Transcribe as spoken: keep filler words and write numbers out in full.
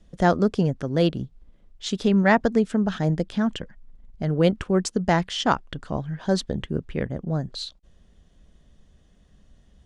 Without looking at the lady, she came rapidly from behind the counter and went towards the back shop to call her husband, who appeared at once.